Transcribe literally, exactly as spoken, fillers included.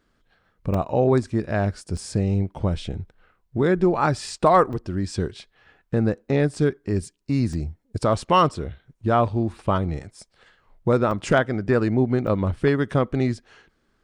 But I always get asked the same question. Where do I start with the research? And the answer is easy. It's our sponsor, Yahoo Finance. Whether I'm tracking the daily movement of my favorite companies,